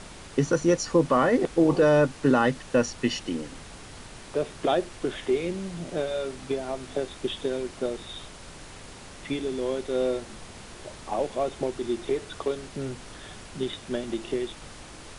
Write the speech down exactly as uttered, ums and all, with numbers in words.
Ist das jetzt vorbei oder bleibt das bestehen? Das bleibt bestehen. Äh, wir haben festgestellt, dass viele Leute auch aus Mobilitätsgründen nicht mehr in die Kirche